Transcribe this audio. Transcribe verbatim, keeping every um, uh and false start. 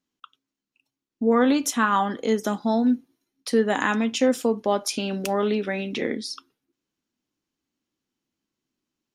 Worley Town is the home to the amateur football team Worley Rangers.